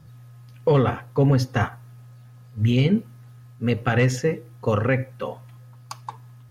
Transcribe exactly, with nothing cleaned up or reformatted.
Hola, ¿cómo está? Bien, me parece correcto.